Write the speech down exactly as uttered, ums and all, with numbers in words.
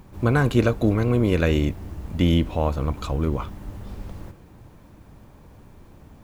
มานั่งคิดแล้วกูแม่งไม่มีอะไรดีพอสำหรับเขาเลยว่ะ